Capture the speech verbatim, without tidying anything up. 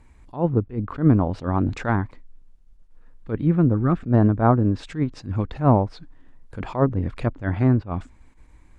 All the big criminals are on the track. But even the rough men about in the streets and hotels could hardly have kept their hands off.